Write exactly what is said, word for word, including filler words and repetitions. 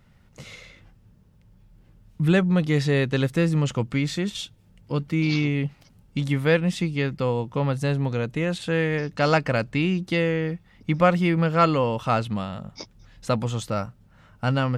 Βλέπουμε και σε τελευταίες δημοσκοπήσεις ότι η κυβέρνηση και το κόμμα της Νέας Δημοκρατίας ε, καλά κρατεί και υπάρχει μεγάλο χάσμα στα ποσοστά ανάμεσα